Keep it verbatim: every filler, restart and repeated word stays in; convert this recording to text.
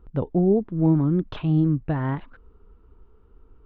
The old woman came back.